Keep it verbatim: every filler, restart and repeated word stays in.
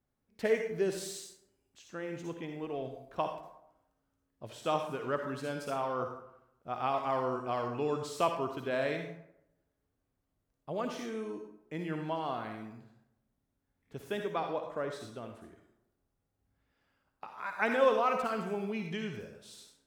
take this strange-looking little cup of stuff that represents our, uh, our, our Lord's Supper today. I want you, in your mind, to think about what Christ has done for you. I, I know a lot of times when we do this,